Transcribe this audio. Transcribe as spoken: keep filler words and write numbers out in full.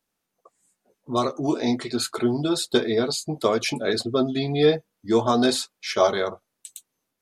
War Urenkel des Gründers der ersten deutschen Eisenbahnlinie, Johannes Scharrer.